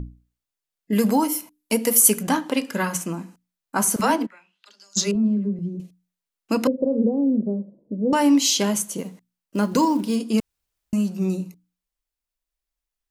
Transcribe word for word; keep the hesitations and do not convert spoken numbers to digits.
Любовь – это всегда прекрасно, а свадьба – продолжение любви. Мы поздравляем вас, желаем счастья на долгие и радостные дни.